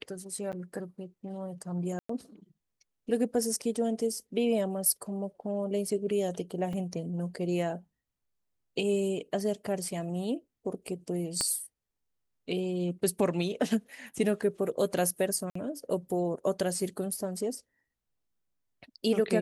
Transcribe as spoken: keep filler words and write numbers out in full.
social creo que no he cambiado. Lo que pasa es que yo antes vivía más como con la inseguridad de que la gente no quería eh, acercarse a mí porque pues, eh, pues por mí, sino que por otras personas o por otras circunstancias. Y lo Ok, que ha